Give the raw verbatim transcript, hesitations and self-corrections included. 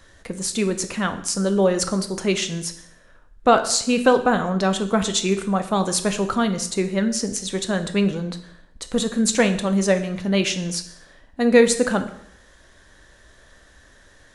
of the steward's accounts and the lawyer's consultations, but he felt bound, out of gratitude for my father's special kindness to him since his return to England, to put a constraint on his own inclinations, and go to the country